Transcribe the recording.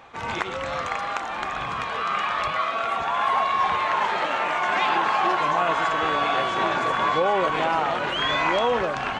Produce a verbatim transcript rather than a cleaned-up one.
Rolling now. Rolling.